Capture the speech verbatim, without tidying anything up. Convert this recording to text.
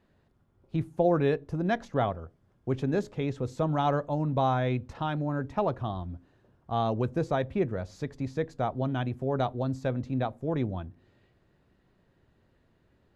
He forwarded it to the next router, which in this case was some router owned by Time Warner Telecom uh, with this I P address, sixty-six dot one ninety-four dot one seventeen dot forty-one.